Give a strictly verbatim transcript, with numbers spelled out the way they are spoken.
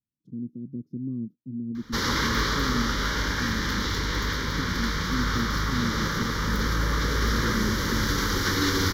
twenty-five bucks a month, and now we can get